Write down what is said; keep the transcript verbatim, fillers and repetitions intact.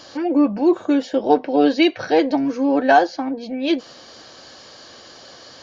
longue boucle se reposait près d'Enjolras, indigné.